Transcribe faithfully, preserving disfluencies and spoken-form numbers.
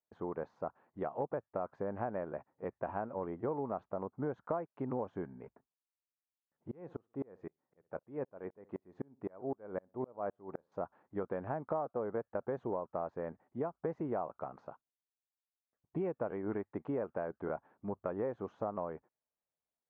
todellisuudessa ja opettaakseen hänelle, että hän oli jo lunastanut myös kaikki nuo synnit. Jeesus tiesi, että Pietari tekisi syntiä uudelleen tulevaisuudessa, joten hän kaatoi vettä pesualtaaseen ja pesi jalkansa. Pietari yritti kieltäytyä, mutta Jeesus sanoi,